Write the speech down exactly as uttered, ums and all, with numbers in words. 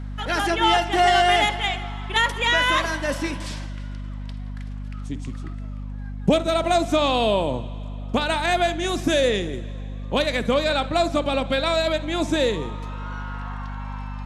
Gracias, mi gente. Gracias. Beso grande, sí. Sí, sí, sí. Fuerte el aplauso para Even Music. Oye, que se oiga el aplauso para los pelados de Even Music.